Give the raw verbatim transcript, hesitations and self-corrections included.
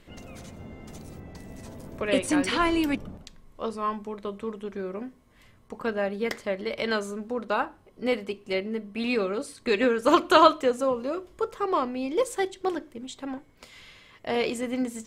Buraya geldik. O zaman burada durduruyorum. Bu kadar yeterli. En azından burada ne dediklerini biliyoruz. Görüyoruz. Altta alt yazı oluyor. Bu tamamıyla saçmalık demiş. Tamam. Ee, izlediğiniz için